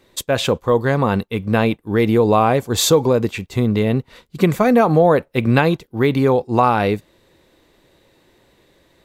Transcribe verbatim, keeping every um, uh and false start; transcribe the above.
special program on Ignite Radio Live. We're so glad that you're tuned in. You can find out more at ignite radio live